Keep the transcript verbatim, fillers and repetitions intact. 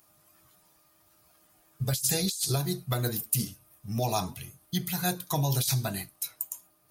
Vesteix l'hàbit benedictí, molt ampli i plegat com el de sant Benet.